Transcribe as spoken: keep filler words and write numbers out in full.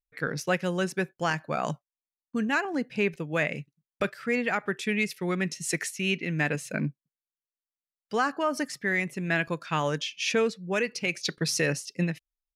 like Elizabeth Blackwell, who not only paved the way, but created opportunities for women to succeed in medicine. Blackwell's experience in medical college shows what it takes to persist in the